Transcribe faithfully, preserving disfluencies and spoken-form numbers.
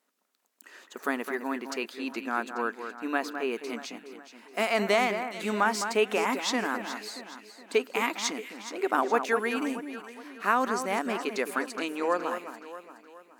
So friend, if you're going to take heed to God's word, you must pay attention. And then you must take action on this. Take action. Think about what you're reading. How does that make a difference in your life?